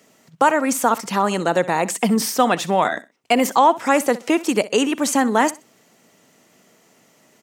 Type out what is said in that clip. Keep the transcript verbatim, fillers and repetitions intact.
buttery soft Italian leather bags, and so much more. And it's all priced at fifty to eighty percent less